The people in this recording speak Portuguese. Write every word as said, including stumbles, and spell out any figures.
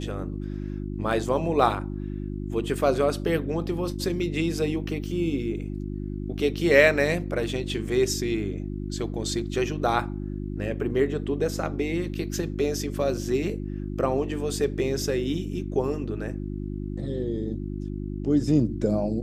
Mas vamos lá. Vou te fazer umas perguntas e você me diz aí o que que, o que, que é, né? Pra gente ver se, se eu consigo te ajudar, né? Primeiro de tudo é saber o que, que você pensa em fazer, pra onde você pensa ir e quando, né? É, pois então...